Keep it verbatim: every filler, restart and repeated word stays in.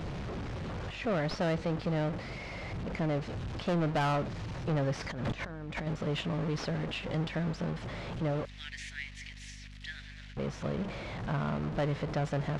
Sure. So I think, you know, it kind of came about, you know, this kind of term, translational research, in terms of, you know, a lot of science gets done, obviously, um, but if it doesn't have